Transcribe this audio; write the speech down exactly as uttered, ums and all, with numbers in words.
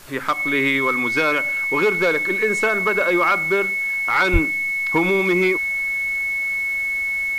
في حقله والمزارع وغير ذلك. الإنسان بدأ يعبر عن همومه